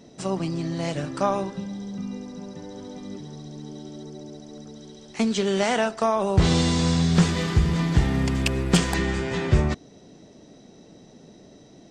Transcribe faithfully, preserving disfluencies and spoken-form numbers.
For when you let her go, and you let her go.